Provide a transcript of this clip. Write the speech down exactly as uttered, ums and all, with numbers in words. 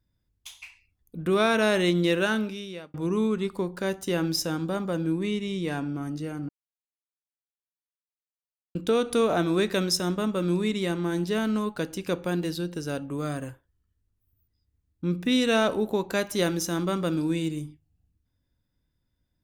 Duara lenye rangi ya buluu liko kati ya msambamba miwili ya manjano. Mtoto ameweka misambamba miwili ya manjano katika pande zote za duara. Mpira uko kati ya misambamba miwili.